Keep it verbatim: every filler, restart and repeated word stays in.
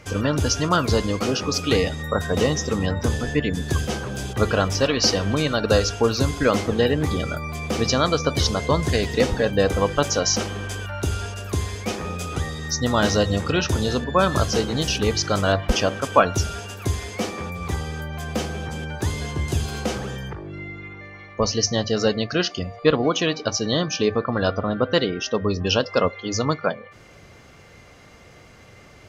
инструмента снимаем заднюю крышку с клея, проходя инструментом по периметру. В экран-сервисе мы иногда используем пленку для рентгена, ведь она достаточно тонкая и крепкая для этого процесса. Снимая заднюю крышку, не забываем отсоединить шлейф сканера отпечатка пальца. После снятия задней крышки, в первую очередь отсоединяем шлейф аккумуляторной батареи, чтобы избежать коротких замыканий.